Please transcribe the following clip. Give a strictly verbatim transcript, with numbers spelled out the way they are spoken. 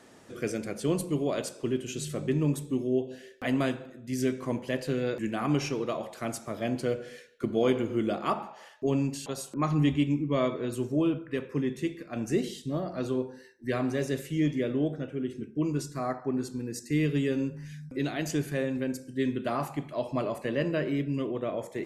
Präsentationsbüro als politisches Verbindungsbüro einmal diese komplette dynamische oder auch transparente Gebäudehülle ab. Und das machen wir gegenüber sowohl der Politik an sich, ne? Also wir haben sehr, sehr viel Dialog natürlich mit Bundestag, Bundesministerien, in Einzelfällen, wenn es den Bedarf gibt, auch mal auf der Länderebene oder auf der